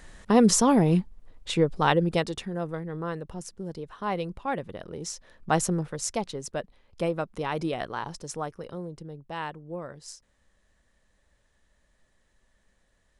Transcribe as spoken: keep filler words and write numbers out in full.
"I am sorry," she replied, and began to turn over in her mind the possibility of hiding, part of it at least, by some of her sketches, but gave up the idea at last as likely only to make bad worse.